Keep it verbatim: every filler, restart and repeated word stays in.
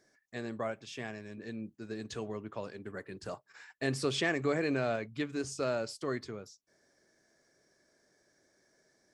and then brought it to Shannon. And in the intel world, we call it indirect intel. And so Shannon, go ahead and uh, give this uh, story to us.